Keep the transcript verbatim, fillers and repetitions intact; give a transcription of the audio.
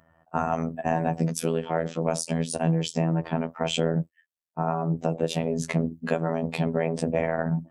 Um, and I think it's really hard for Westerners to understand the kind of pressure um, that the Chinese can, government can bring to bear